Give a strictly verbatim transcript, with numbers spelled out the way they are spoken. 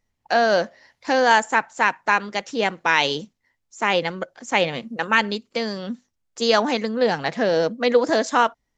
เออเธอสับสับตำกระเทียมไปใส่น้ำใส่น้ำมันนิดนึงเจียวให้เหลืองๆนะเธอไม่รู้เธอชอบ